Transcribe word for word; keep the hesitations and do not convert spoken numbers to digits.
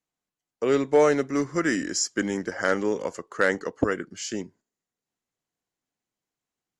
A little boy in a blue hoodie is spinning the handle of a crank operated machine.